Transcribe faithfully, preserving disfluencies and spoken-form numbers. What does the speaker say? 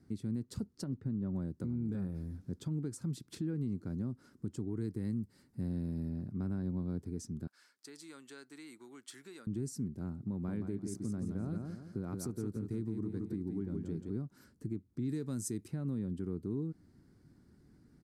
애니메이션의 첫 장편 영화였다고 합니다. 네. 천구백삼십칠 년이니까요. 무척 오래된 에, 만화 영화가 되겠습니다. 재즈 연주자들이 이 곡을 즐겨 연주했습니다. 뭐 마일 데이비스뿐 아니라 그 앞서 들었던 데이브 브루백도 이 곡을 연주했고요. 특히 빌 에반스의 피아노 연주로도